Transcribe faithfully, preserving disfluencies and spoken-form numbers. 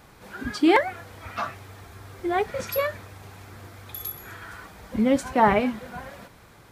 Jim? You like this, Jim? And there's Sky.